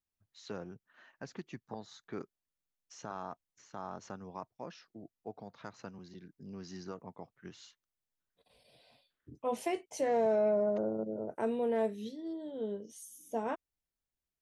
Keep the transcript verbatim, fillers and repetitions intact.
seul, est-ce que tu penses que ça, ça, ça nous rapproche ou au contraire, ça nous, il- nous isole encore plus? En fait, euh, à mon avis, ça